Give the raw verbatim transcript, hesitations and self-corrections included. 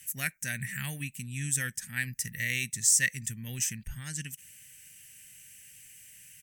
reflect on how we can use our time today to set into motion positive